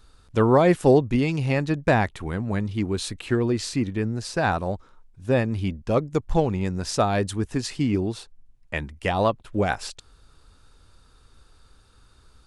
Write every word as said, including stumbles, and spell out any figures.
the rifle being handed back to him when he was securely seated in the saddle. Then he dug the pony in the sides with his heels and galloped west.